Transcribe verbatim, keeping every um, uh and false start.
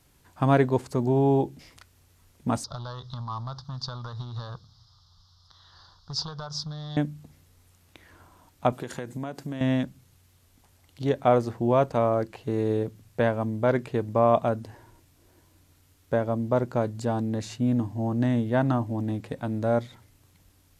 हमारी गुफ्तगू मसला इमामत में चल रही है। पिछले दर्स में आपकी खिदमत में ये अर्ज़ हुआ था कि पैगंबर के बाद पैगंबर का जाननशीन होने या ना होने के अंदर